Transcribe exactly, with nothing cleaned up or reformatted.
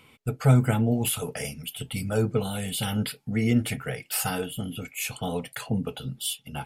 The program also aims to demobilize and reintegrate thousands of child combatants in